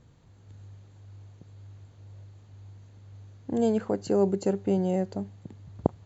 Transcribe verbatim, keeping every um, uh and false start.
мне не хватило бы терпения это